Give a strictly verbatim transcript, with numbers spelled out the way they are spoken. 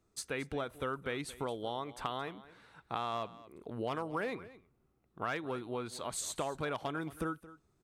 staple at third base for a long time, uh, won a ring, right? Was, was a star, played one hundred thirteen